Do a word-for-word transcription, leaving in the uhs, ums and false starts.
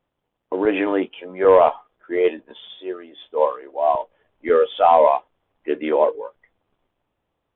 originally Kimura created the series story while Urasawa did the artwork.